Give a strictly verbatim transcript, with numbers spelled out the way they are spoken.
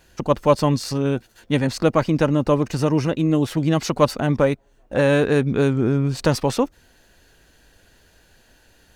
na przykład płacąc, nie wiem, w sklepach internetowych, czy za różne inne usługi, na przykład w mPay w ten sposób.